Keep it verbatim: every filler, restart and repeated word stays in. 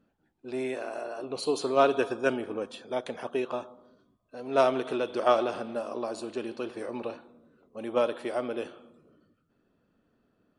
للنصوص الواردة في الذم في الوجه، لكن حقيقة لا أملك إلا الدعاء له أن الله عز وجل يطيل في عمره وأن يبارك في عمله